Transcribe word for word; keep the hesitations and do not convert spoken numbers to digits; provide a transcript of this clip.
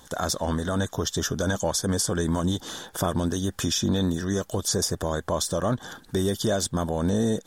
از عاملان کشته شدن قاسم سلیمانی فرمانده پیشین نیروی قدس سپاه پاسداران به یکی از موانع